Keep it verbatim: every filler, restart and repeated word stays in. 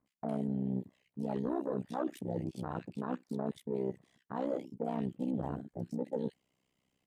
ähm, Dialoge und Schauspieler, die ich mag. Ich mag zum Beispiel alle deren Kinder. Das Mittel